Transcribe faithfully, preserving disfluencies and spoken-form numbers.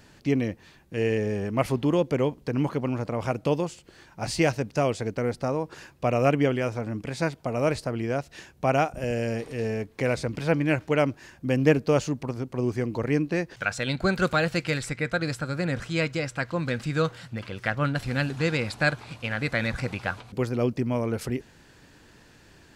tiene eh, más futuro, pero tenemos que ponernos a trabajar todos, así ha aceptado el secretario de Estado, para dar viabilidad a las empresas, para dar estabilidad, para eh, eh, que las empresas mineras puedan vender toda su producción corriente. Tras el encuentro parece que el secretario de Estado de Energía ya está convencido de que el carbón nacional debe estar en la dieta energética. Después de la última ola de frío